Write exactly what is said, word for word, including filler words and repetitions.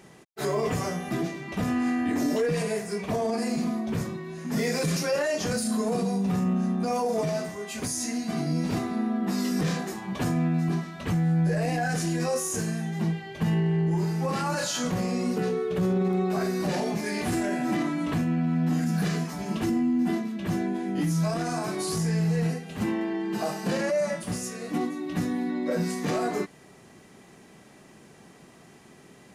You wake the morning, hear the strangers call. Now what would you see? They ask yourself, what should be my only friend? You could be. It's hard to say, I hate to say, but it's probably